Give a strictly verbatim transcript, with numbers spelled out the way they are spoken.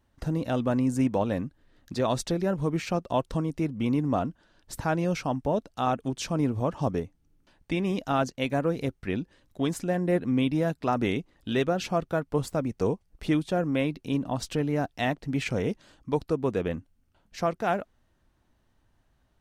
Anthony Albanese বলেন যে অস্ট্রেলিয়ার ভবিষ্যৎ অর্থনীতির বিনির্মাণ স্থানীয় সম্পদ আর উৎস নির্ভর হবে। তিনি আজ এগারোই এপ্রিল কুইন্সল্যান্ডের মিডিয়া ক্লাবে লেবার সরকার প্রস্তাবিত future made in Australia act বিষয়ে বক্তব্য দেবেন। সরকার